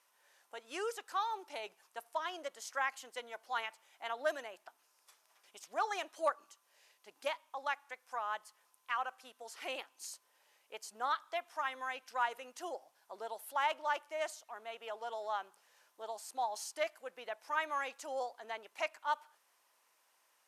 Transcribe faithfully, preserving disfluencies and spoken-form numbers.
But use a Compig to find the distractions in your plant and eliminate them. It's really important to get electric prods out of people's hands. It's not their primary driving tool. A little flag like this, or maybe a little, um, little small stick would be their primary tool, and then you pick up